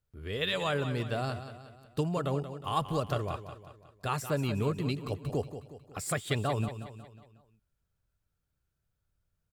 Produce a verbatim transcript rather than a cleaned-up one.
వేరే వాళ్ళ మీద తుమ్మడం ఆపు అథర్వ. కాస్త నీ నోటిని కప్పుకో. అసహ్యంగా ఉంది.